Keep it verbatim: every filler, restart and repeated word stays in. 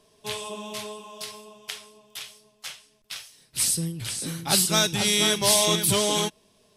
از قدیم و تو